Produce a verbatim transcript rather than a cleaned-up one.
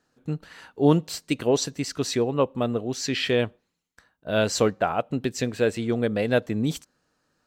Und die große Diskussion, ob man russische äh, Soldaten bzw. junge Männer, die nicht